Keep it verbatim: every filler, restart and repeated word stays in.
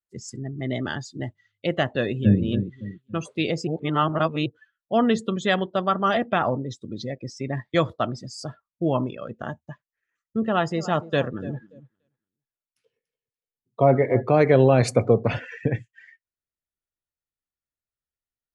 sinne menemään sinne etätöihin, niin nosti esiin Amravi onnistumisia, mutta varmaan epäonnistumisiakin siinä johtamisessa huomioita, että minkälaisia sä oot törmännyt? Kaike, kaikenlaista tota,